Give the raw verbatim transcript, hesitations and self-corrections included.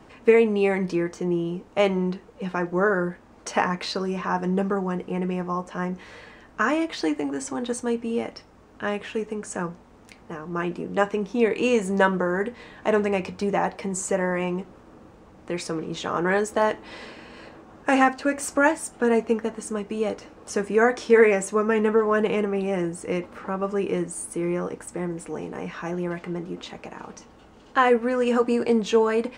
very near and dear to me. And if I were to actually have a number one anime of all time, I actually think this one just might be it. I actually think so. Now, mind you, nothing here is numbered. I don't think I could do that considering there's so many genres that I have to express, but I think that this might be it. So if you are curious what my number one anime is, it probably is Serial Experiments Lain. I highly recommend you check it out. I really hope you enjoyed